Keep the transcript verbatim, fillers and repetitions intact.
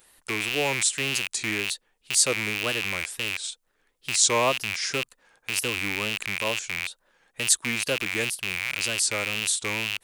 Those warm streams of tears, he suddenly wetted my face. He sobbed and shook as though he were in convulsions, and squeezed up against me as I sat on the stone,